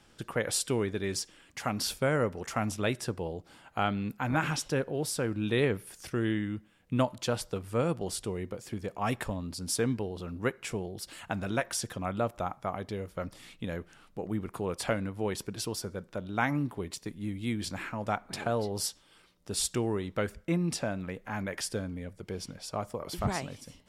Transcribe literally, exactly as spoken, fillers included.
to create a story that is transferable, translatable, um, and that has to also live through not just the verbal story, but through the icons and symbols and rituals and the lexicon. I love that, that idea of, um, you know, what we would call a tone of voice, but it's also the, the language that you use and how that right. tells the story both internally and externally of the business. So I thought that was fascinating. Right.